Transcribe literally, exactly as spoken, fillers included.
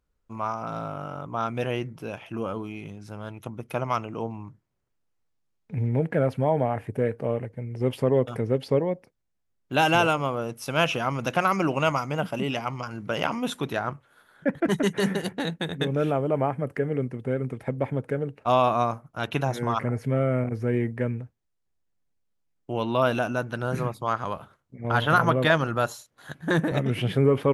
مع مع أمير عيد حلو قوي، زمان كان بيتكلم عن الأم. ممكن اسمعه مع فتات اه، لكن زاب ثروت آه. كزاب ثروت. لا لا لا، لا. ما بتسمعش يا عم، ده كان عامل أغنية مع أمينة خليل يا عم عن الب... يا عم اسكت يا عم. الاغنيه اللي عاملها مع احمد كامل، وانت بتهيألي انت بتحب احمد كامل. اه اه اكيد آه، كان هسمعها. اسمها زي الجنه. والله لا لا، ده انا لازم اسمعها بقى اه عشان احمد عاملها. كامل بس. لا مش عشان زاب